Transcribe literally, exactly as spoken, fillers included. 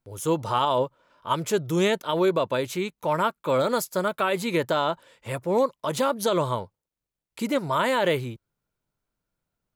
म्हजो भाव आमच्या दुयेंत आवय बापायची कोणाक कळनासतना काळजी घेता हें पळोवन अजाप जालों हांव. कितें माया रे ही!